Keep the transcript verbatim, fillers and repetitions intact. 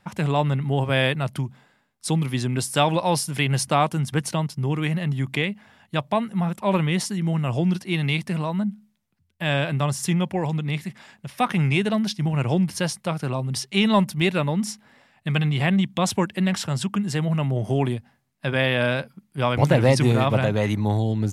achtig landen mogen wij naartoe zonder visum. Dus hetzelfde als de Verenigde Staten, Zwitserland, Noorwegen en de U K. Japan mag het allermeeste, die mogen naar honderdeenennegentig landen. Uh, en dan is Singapore honderdnegentig. De fucking Nederlanders, die mogen naar honderdzesentachtig landen. Dus één land meer dan ons. En ben in die handy passport index gaan zoeken, zij mogen naar Mongolië. En wij, uh, ja, wij wat hebben wij, de, wat wij die Mongolen